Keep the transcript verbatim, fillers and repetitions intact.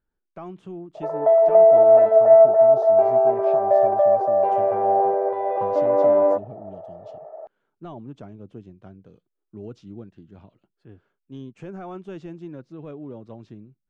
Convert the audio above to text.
当初其实家乐福的阳明仓库当时是被号称说是全台湾的很先进的智慧物流中心。那我们就讲一个最简单的逻辑问题就好了。是你全台湾最先进的智慧物流中心，